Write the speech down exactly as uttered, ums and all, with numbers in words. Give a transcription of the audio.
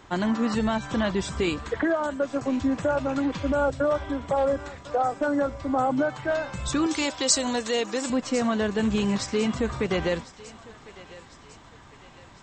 Anın hücumasına düştü. İki andaki kundita benim üstüne çok isabet. Şahsen geldi Muhammed'e. Şun gepleşigimizde biz bu temalardan giňişliň töhfet eder.